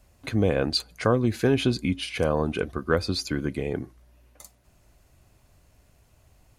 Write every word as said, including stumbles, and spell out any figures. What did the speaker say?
Commands, Charlie finishes each challenge and progresses through the game.